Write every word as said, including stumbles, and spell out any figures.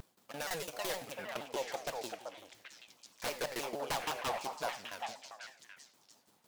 นั่นก็ยังเห็นเป็นตัวปกติใครจะไปรู้แล้วว่าเขาคิดแบบนั้น